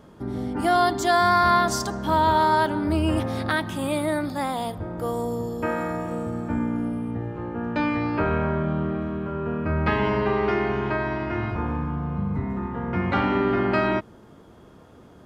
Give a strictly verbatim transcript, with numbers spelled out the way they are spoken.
You're just a part of me, I can't let go.